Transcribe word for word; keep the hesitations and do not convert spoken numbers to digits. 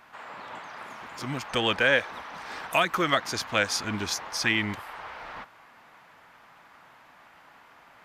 It's a much duller day. I like coming back to this place and just seeing